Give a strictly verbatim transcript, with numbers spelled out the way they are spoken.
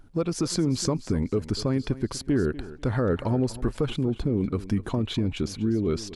Let us assume something of the scientific spirit, the hard, almost professional tone of the conscientious realist.